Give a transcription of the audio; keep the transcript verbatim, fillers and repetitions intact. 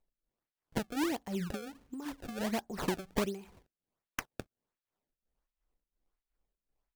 Atumia aingĩ makuaga ũcũrũ tene.